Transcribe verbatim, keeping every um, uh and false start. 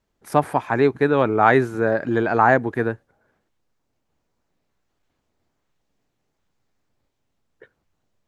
تصفح عليه وكده، ولا عايز آه، للالعاب وكده؟